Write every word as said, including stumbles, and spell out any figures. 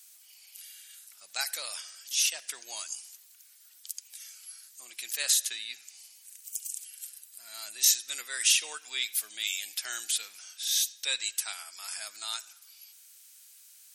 Habakkuk chapter one. I want to confess to you, uh, this has been a very short week for me in terms of study time. I have not